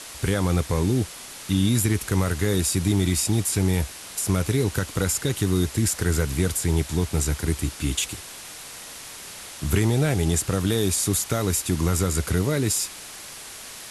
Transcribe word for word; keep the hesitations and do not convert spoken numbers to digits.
прямо на полу и, изредка моргая седыми ресницами, смотрел, как проскакивают искры за дверцей неплотно закрытой печки. Временами, не справляясь с усталостью, глаза закрывались,